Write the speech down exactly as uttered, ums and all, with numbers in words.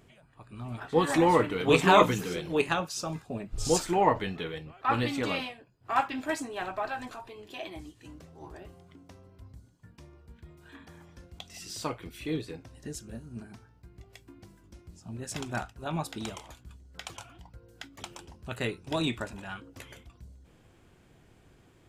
Fucking no. What's Laura doing? What's Laura been doing? We have some points. What's Laura been doing I've when been it's yellow? Doing, I've been pressing yellow, but I don't think I've been getting anything for it. This is so confusing. It is a bit, isn't it? So I'm guessing that that must be yellow. Okay, what are you pressing down?